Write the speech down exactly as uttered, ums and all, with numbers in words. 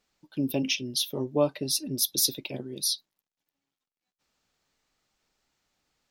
conventions for workers in specific areas.